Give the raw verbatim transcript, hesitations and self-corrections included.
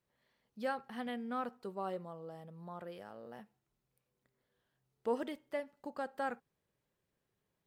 ja hänen narttuvaimolleen Marialle. Pohditte, kuka tar...